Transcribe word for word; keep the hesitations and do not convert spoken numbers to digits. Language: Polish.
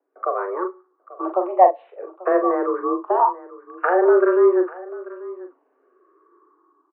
pakowania. No to widać pewne różnice, ale mam wrażenie, że